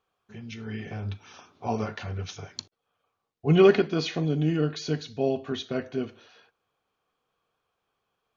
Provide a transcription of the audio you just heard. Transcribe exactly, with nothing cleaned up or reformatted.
injury and all that kind of thing. When you look at this from the New York Six Bowl perspective,